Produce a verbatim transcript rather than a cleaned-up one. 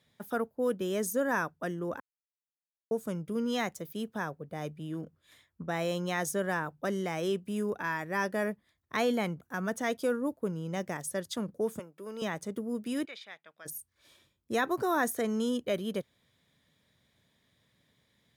na farko da ya zura ƙwallo a Kofin Duniya ta FIFA guda biyu, bayan ya zura ƙwallaye biyu a ragar Ireland a matakin rukuni na Gasar Cin Kofin Duniya ta dubu biyu da sha takwas, ya buga wasanni ɗari da